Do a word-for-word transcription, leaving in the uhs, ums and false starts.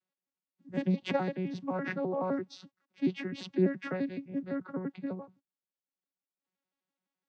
Many Chinese martial arts feature spear training in their curriculum.